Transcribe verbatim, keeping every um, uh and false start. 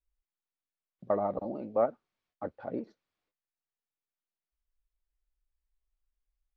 बढ़ा रहा हूँ एक बार, अट्ठाईस।